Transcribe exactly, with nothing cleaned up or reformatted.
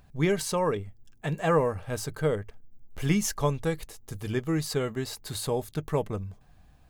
We're sorry, an error has occurred. Please contact the delivery service to solve the problem.